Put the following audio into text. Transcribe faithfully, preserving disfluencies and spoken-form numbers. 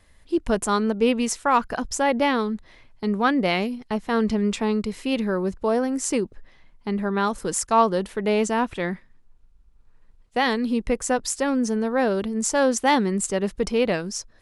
He puts on the baby's frock upside down, and one day I found him trying to feed her with boiling soup, and her mouth was scalded for days after. Then he picks up stones in the road and sows them instead of potatoes.